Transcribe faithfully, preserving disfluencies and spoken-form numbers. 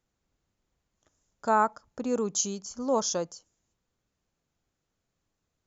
как приручить лошадь